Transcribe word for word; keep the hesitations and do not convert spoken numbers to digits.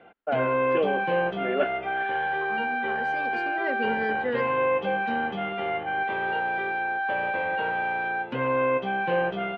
呃，就没了。哦，是是因为平时就是。